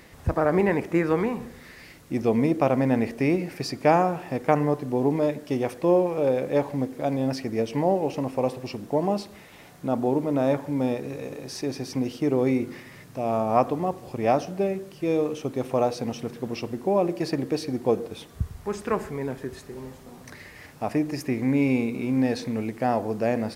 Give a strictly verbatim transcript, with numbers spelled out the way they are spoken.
Θα παραμείνει ανοιχτή η δομή? Η δομή παραμένει ανοιχτή. Φυσικά ε, κάνουμε ό,τι μπορούμε και γι' αυτό ε, έχουμε κάνει ένα σχεδιασμό όσον αφορά στο προσωπικό μας, να μπορούμε να έχουμε σε, σε συνεχή ροή τα άτομα που χρειάζονται και σε ό,τι αφορά σε νοσηλευτικό προσωπικό, αλλά και σε λοιπές ειδικότητες. Πόσοι τρόφιμοι είναι αυτή τη στιγμή? Αυτή τη στιγμή είναι συνολικά ογδόντα ένα